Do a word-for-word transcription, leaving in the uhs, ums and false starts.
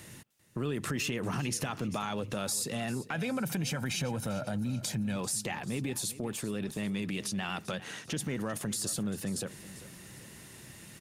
Really appreciate Ronnie stopping by with us. And I think I'm going to finish every show with a, a need-to-know stat. Maybe it's a sports-related thing, maybe it's not, but just made reference to some of the things that